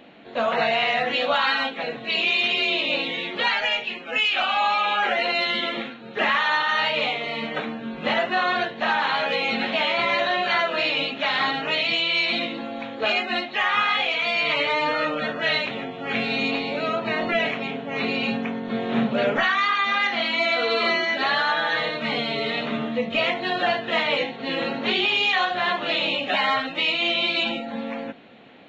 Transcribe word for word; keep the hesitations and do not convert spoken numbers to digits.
So everyone can see, breaking free orange, flying, there's no star in heaven that we can reach. If we're trying, we're breaking free, we're breaking free. We're riding, climbing, to get to a place to be all that we can be.